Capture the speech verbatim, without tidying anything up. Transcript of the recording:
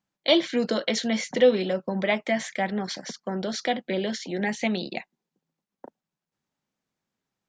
El fruto es un estróbilo con brácteas carnosas, con dos carpelos y una semilla.